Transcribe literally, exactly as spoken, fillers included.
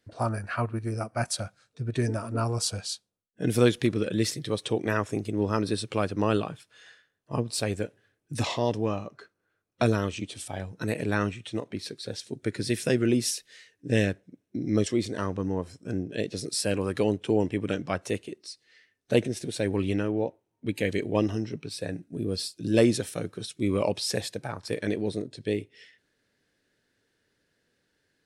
planning. How do we do that better? That we're doing that analysis. And for those people that are listening to us talk now thinking, well, how does this apply to my life? I would say that the hard work allows you to fail and it allows you to not be successful, because if they release their most recent album or and it doesn't sell, or they go on tour and people don't buy tickets, they can still say, well, you know what? We gave it one hundred percent. We were laser focused. We were obsessed about it and it wasn't to be.